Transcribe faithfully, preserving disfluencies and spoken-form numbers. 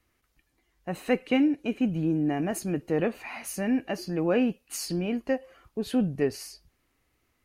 Ɣef wakken i t-id-yenna Mass Metref Ḥsen Aselway n tesmilt n usuddes.